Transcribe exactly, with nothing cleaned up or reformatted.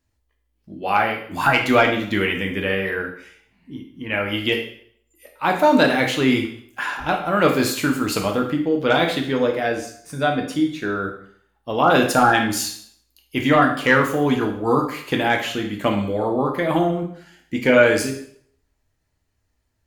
why, why do I need to do anything today? Or, you know, you get, I found that actually, I don't know if this is true for some other people, but I actually feel like as, since I'm a teacher, a lot of the times, if you aren't careful, your work can actually become more work at home because